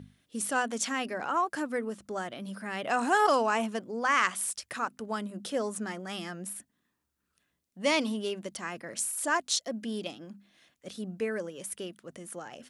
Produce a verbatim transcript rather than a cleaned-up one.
He saw the tiger all covered with blood, and he cried, "Oh-ho! I have at last caught the one who kills my lambs." Then he gave the tiger such a beating that he barely escaped with his life.